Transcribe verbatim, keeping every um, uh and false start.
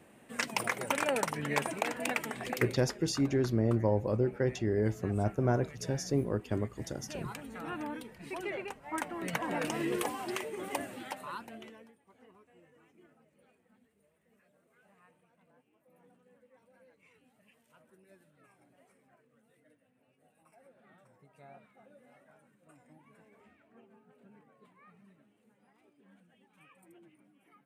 The test procedures may involve other criteria from mathematical testing or chemical testing.